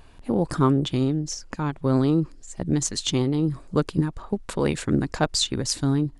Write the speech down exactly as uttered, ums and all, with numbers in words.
"It will come, James, God willing," said Missus Channing, looking up hopefully from the cups she was filling.